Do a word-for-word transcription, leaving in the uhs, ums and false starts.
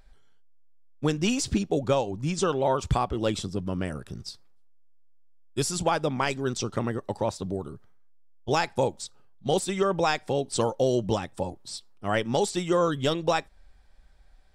When these people go, these are large populations of Americans. This is why the migrants are coming across the border. Black folks. Most of your black folks are old black folks. All right. Most of your young black